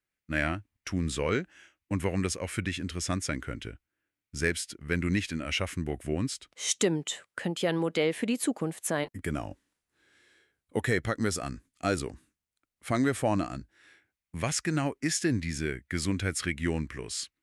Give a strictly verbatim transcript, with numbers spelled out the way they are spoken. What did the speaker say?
naja, tun soll und warum das auch für dich interessant sein könnte. Selbst wenn du nicht in Aschaffenburg wohnst. Stimmt, könnte ja ein Modell für die Zukunft sein. Genau. Okay, packen wir es an. Also, fangen wir vorne an. Was genau ist denn diese Gesundheitsregion Plus?